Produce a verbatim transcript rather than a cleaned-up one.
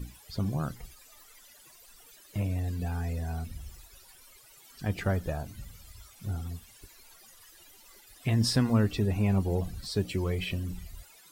some work. And I uh, I tried that. Uh, and similar to the Hannibal situation,